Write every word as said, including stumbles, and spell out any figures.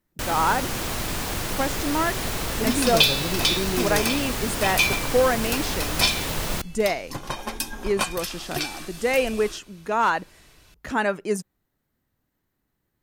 God? Question mark. And so what I mean is that the coronation day is Rosh Hashanah, the day in which God kind of is